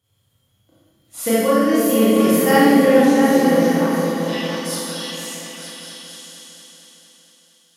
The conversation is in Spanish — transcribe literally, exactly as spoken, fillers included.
Se puede decir que están entre los nacidos.